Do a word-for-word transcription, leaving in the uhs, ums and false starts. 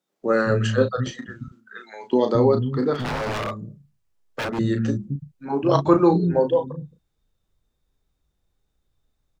ومش هيقدر يشيل الموضوع دوت وكده. ف... فبيبتدي الموضوع كله الموضوع